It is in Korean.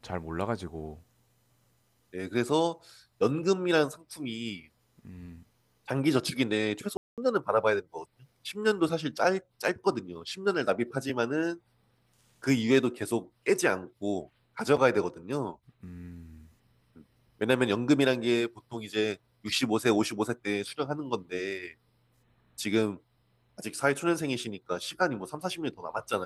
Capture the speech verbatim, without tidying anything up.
잘 몰라가지고. 네, 그래서 연금이라는 상품이 음. 장기 저축인데 최소 십 년은 받아봐야 되는 거거든요. 십 년도 사실 짧, 짧거든요. 십 년을 납입하지만은 그 이후에도 계속 깨지 않고 가져가야 되거든요. 음. 왜냐면 연금이란 게 보통 이제 육십오 세, 오십오 세 때 수령하는 건데 지금 아직 사회초년생이시니까 시간이 뭐 삼사십 년 더 남았잖아요.